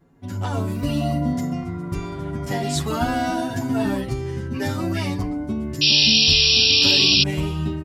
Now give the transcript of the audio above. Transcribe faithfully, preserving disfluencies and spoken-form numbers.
All we need, that is what knowing.